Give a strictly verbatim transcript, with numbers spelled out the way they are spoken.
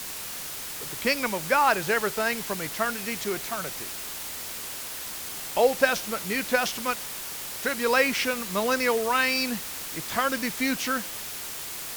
But the kingdom of God is everything from eternity to eternity. Old Testament, New Testament, tribulation, millennial reign, eternity future.